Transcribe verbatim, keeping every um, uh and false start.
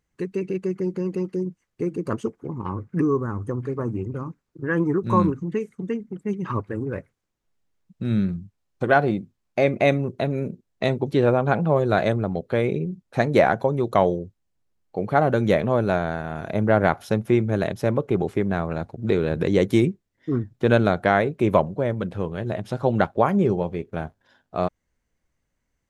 cái cái cái cái cái cái cái cái cái cái cảm xúc của họ đưa vào trong cái vai diễn đó. Ra nhiều lúc coi Ừ. mình không thấy không thấy không thấy hợp lại như vậy. Ừ. Thật ra thì em em em em cũng chia sẻ thẳng thắn thôi, là em là một cái khán giả có nhu cầu cũng khá là đơn giản thôi, là em ra rạp xem phim hay là em xem bất kỳ bộ phim nào là cũng đều là để giải trí. Ừ. Cho nên là cái kỳ vọng của em bình thường ấy là em sẽ không đặt quá nhiều vào việc là